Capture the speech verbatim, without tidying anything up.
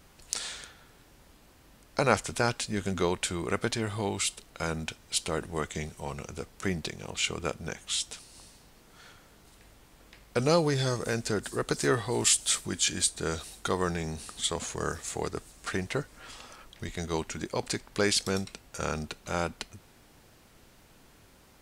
And after that you can go to Repetier host and start working on the printing. I'll show that next. And now we have entered Repetier host, which is the governing software for the printer. We can go to the object placement and add